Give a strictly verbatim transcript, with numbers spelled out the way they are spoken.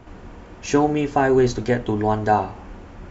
Show Me five ways to get to Luanda